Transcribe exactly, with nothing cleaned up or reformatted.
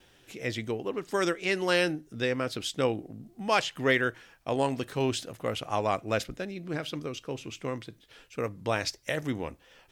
As you go a little bit further inland, the amounts of snow much greater. Along the coast, of course, a lot less. But then you have some of those coastal storms that sort of blast everyone.